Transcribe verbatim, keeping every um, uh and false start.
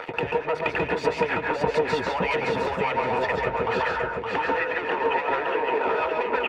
It must be good to see you.